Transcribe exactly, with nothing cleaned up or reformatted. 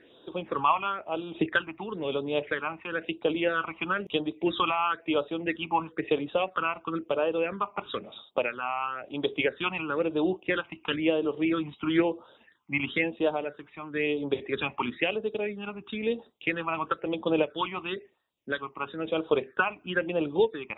Fue informado al fiscal de turno de la unidad de flagrancia de la Fiscalía Regional, quien dispuso la activación de equipos especializados para dar con el paradero de ambas personas. Para la investigación y las labores de búsqueda, la Fiscalía de Los Ríos instruyó diligencias a la sección de investigaciones policiales de Carabineros de Chile, quienes van a contar también con el apoyo de la Corporación Nacional Forestal y también el G O P de Carabineros.